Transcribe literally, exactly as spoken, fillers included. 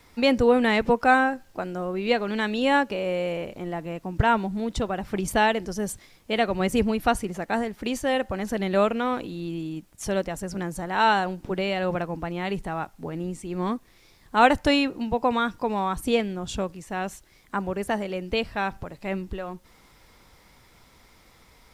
También tuve una época cuando vivía con una amiga que en la que comprábamos mucho para frizar, entonces era como decís, muy fácil, sacás del freezer, pones en el horno y solo te haces una ensalada, un puré, algo para acompañar y estaba buenísimo. Ahora estoy un poco más como haciendo yo quizás hamburguesas de lentejas, por ejemplo.